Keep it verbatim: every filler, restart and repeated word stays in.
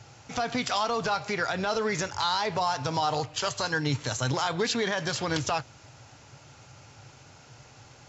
five P H auto dock feeder, another reason I bought the model just underneath this. I, I wish we had had this one in stock.